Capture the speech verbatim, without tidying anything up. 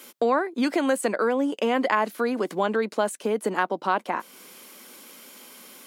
Or you can listen early and ad-free with Wondery Plus Kids and Apple Podcasts.